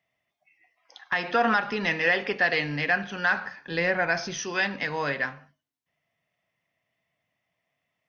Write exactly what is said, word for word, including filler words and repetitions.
Aitor Martinen erailketaren erantzunak leherrarazi zuen egoera.